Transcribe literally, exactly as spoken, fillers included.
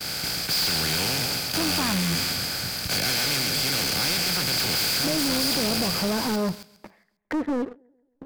surreal. ซึ่งฝั่ง I, I mean, you know, I have never been to a ไม่รู้แต่ว่าบอกเขาว่าเอาก็คือ